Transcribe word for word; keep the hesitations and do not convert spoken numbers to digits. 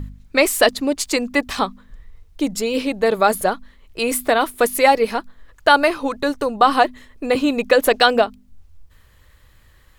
ਮੈਂ ਸੱਚਮੁੱਚ ਚਿੰਤਤ ਹਾਂ ਕੀ ਜੇ ਇਹ ਦਰਵਾਜ਼ਾ ਇਸ ਤਰ੍ਹਾਂ ਫਸਿਆ ਰਿਹਾ ਤਾਂ ਮੈਂ ਹੋਟਲ ਤੋਂ ਬਾਹਰ ਨਹੀਂ ਨਿਕਲ ਸਕਾਂਗਾ।